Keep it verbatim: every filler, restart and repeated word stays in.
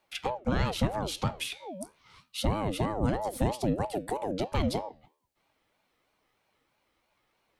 skip by several steps. So, so, one of the first things what you could do, dip and jump.